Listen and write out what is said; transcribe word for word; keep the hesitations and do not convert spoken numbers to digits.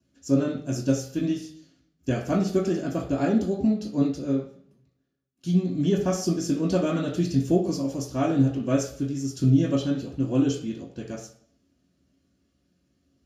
sondern, also das finde ich, ja, fand ich wirklich einfach beeindruckend und äh, ging mir fast so ein bisschen unter, weil man natürlich den Fokus auf Australien hat und weiß, für dieses Turnier wahrscheinlich auch eine Rolle spielt, ob der Gast